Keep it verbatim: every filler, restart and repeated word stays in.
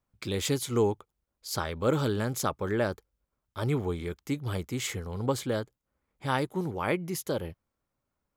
कितलेशेच लोक सायबर हल्ल्यांत सांपडल्यात आनी वैयक्तीक म्हायती शेणोवन बसल्यात हें आयकून वायट दिसता रे.